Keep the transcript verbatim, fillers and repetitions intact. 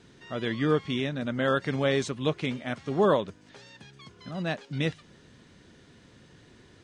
Are there European and American ways of looking at the world? And on that myth